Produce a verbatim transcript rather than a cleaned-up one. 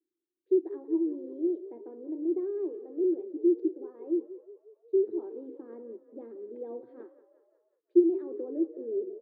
พี่จะเอาเท่านี้แต่ตอนนี้มันไม่ได้มันไม่เหมือนที่พี่คิดไว้พี่ขอรีฟันอย่างเดียวค่ะพี่ไม่เอาตัวเลือกอื่น